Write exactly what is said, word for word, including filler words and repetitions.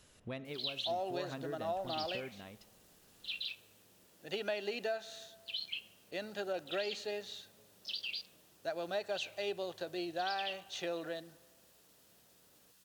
when it was the four hundred twenty-third night, that he may lead us into the graces that will make us able to be thy children